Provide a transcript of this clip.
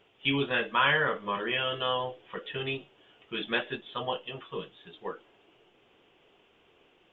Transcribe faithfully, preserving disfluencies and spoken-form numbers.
He was an admirer of Mariano Fortuny, whose methods somewhat influenced his work.